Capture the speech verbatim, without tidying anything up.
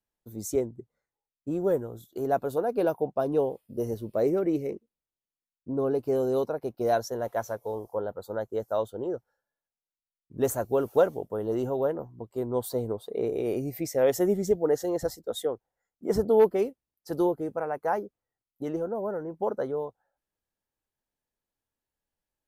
suficiente. Y bueno, eh, la persona que lo acompañó desde su país de origen no le quedó de otra que quedarse en la casa con, con la persona aquí de Estados Unidos. Le sacó el cuerpo, pues le dijo, bueno, porque no sé, no sé, es difícil, a veces es difícil ponerse en esa situación. Y él se tuvo que ir, se tuvo que ir para la calle. Y él dijo, no, bueno, no importa, yo